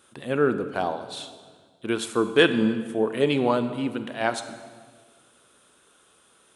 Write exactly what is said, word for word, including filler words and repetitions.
to enter the palace. It is forbidden for anyone even to ask